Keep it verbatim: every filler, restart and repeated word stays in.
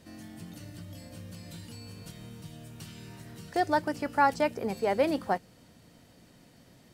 Good luck with your project, and if you have any questions,